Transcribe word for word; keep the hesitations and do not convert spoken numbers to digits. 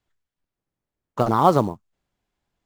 كان عظمه.